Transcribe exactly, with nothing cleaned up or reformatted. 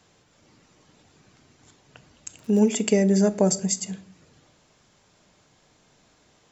мультики о безопасности